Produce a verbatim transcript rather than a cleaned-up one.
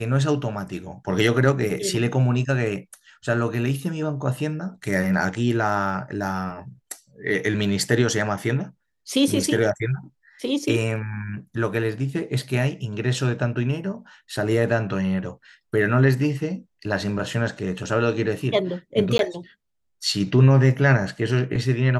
que no es automático, porque yo creo que sí le Sí. comunica que, o sea, lo que le dice mi Banco Hacienda, que en- aquí la, la- eh, el ministerio se llama Hacienda, Sí, sí, Ministerio de sí, Hacienda, sí, sí. em, lo que les dice es que hay ingreso de tanto dinero, salida de tanto dinero, pero no les dice las inversiones que he hecho. ¿Sabes lo que quiero decir? Entiendo, Entonces, entiendo. si tú no declaras que eso, ese dinero